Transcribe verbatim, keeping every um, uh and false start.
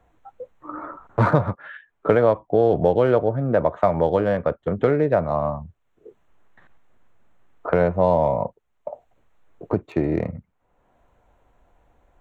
그래 갖고 먹으려고 했는데 막상 먹으려니까 좀 쫄리잖아. 그래서, 그치.